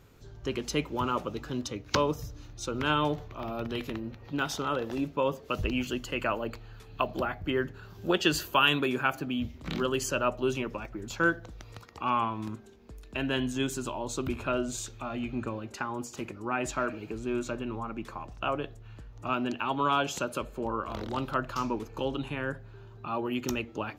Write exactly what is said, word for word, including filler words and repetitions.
They could take one out, but they couldn't take both. So now uh, they can, not, so now they leave both, but they usually take out like a Blackbeard, which is fine, but you have to be really set up. Losing your Blackbeard's hurt. Um, and then Zeus is also because uh, you can go like Talents, take a Rise Heart, make a Zeus. I didn't want to be caught without it. Uh, and then Almirage sets up for a one card combo with Golden Hair, uh, where you can make Black